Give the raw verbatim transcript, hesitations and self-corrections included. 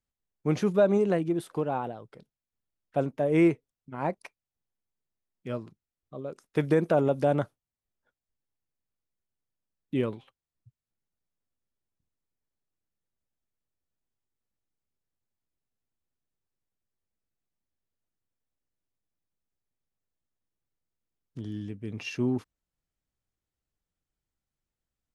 ونشوف بقى مين اللي هيجيب سكور اعلى او كده. فانت ايه معاك؟ يلا. خلاص تبدا انت ولا ابدا انا؟ يلا. اللي بنشوف.